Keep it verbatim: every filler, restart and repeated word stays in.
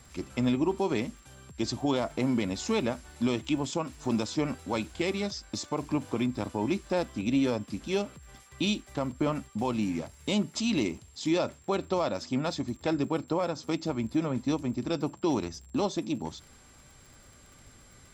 En el grupo B, que se juega en Venezuela, los equipos son Fundación Guayquerias, Sport Club Corinthians Paulista, Tigrillo de Antiquío y Campeón Bolivia. En Chile, ciudad, Puerto Varas, Gimnasio Fiscal de Puerto Varas, fecha veintiuno, veintidós, veintitrés de octubre. Los equipos